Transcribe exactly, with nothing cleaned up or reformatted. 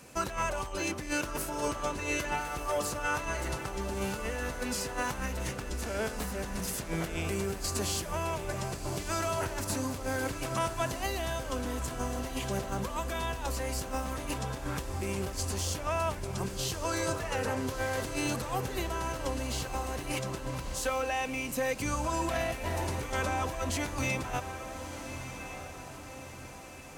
Not only beautiful on the outside, on the inside, perfect for me. Rest assured, you don't have to worry. On my day down, it's only when I'm wrong, God, I'll say sorry. Be rest assured, I'ma show you that I'm worthy. You gon' be my only shorty. So let me take you away, girl. I want you in my